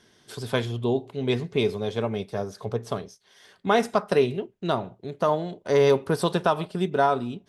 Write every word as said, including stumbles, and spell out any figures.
Se você faz judô com o mesmo peso, né? Geralmente, as competições. Mas para treino, não. Então, é, o professor tentava equilibrar ali.